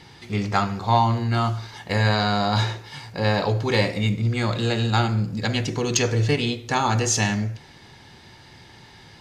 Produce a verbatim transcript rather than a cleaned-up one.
il Dangon, eh, eh, oppure il mio, la, la, la mia tipologia preferita, ad esempio